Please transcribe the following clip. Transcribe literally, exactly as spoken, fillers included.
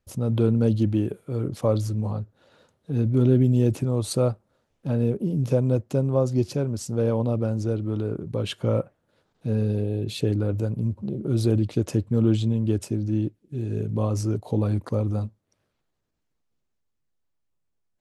dönme gibi e, farz-ı muhal. E, Böyle bir niyetin olsa yani internetten vazgeçer misin veya ona benzer böyle başka e, şeylerden in- özellikle teknolojinin getirdiği e, bazı kolaylıklardan?